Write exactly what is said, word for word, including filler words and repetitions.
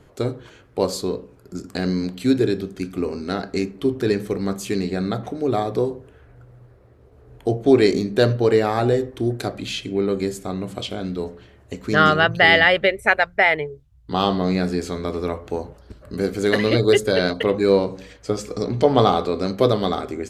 posso ehm, chiudere tutti i clone e tutte le informazioni che hanno accumulato, oppure in tempo reale tu capisci quello che stanno facendo e quindi No, non vabbè, ti... l'hai pensata bene. Mamma mia, sì, sono andato troppo. Beh, secondo me questo è proprio... sono sta- un po' malato, un po' da malati questo.